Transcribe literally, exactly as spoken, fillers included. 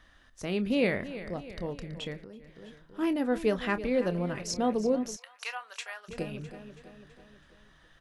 Same here, Gluck told him cheerfully. I never feel happier than when I smell the woods. Get on the trail of game.